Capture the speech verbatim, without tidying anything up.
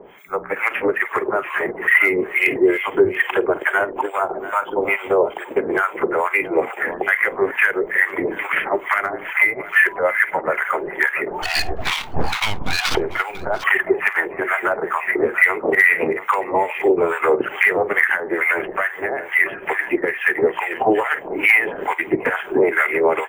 lo que es mucho más importante es si, si desde el punto de vista internacional Cuba va asumiendo determinado protagonismo. Hay que aprovechar el impulso para que se trabaje por la reconciliación. Se pregunta si es que se menciona la reconciliación eh, como uno de los que va a manejar el gobierno de España, que es política exterior con Cuba y es política de la Unión Europea.